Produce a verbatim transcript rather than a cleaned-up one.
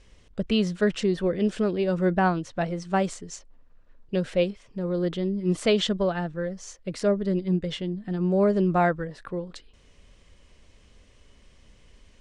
But these virtues were infinitely overbalanced by his vices. No faith, no religion, insatiable avarice, exorbitant ambition, and a more than barbarous cruelty.